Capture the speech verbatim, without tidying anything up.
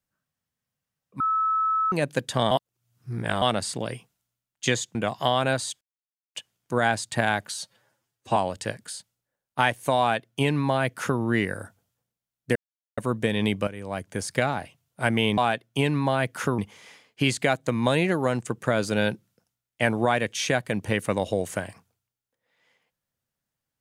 At the time, honestly, just into honest, brass tacks politics. I thought in my career, there's never been anybody like this guy. I mean, in my career, he's got the money to run for president and write a check and pay for the whole thing.